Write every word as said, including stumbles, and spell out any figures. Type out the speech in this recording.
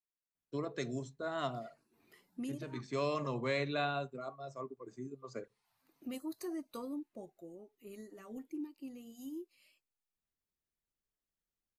¿Tú te gusta ciencia Mira, ficción, novelas, dramas, algo parecido? No sé. me gusta de todo un poco. El- la última que leí